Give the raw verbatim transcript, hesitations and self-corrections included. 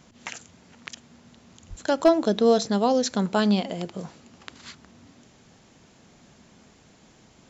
в каком году основалась компания apple